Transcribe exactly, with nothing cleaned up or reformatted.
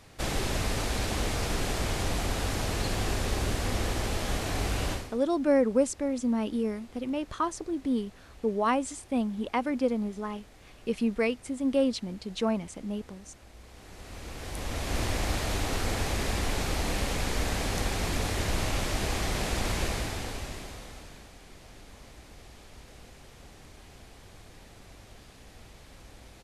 A little bird whispers in my ear that it may possibly be the wisest thing he ever did in his life if he breaks his engagement to join us at Naples.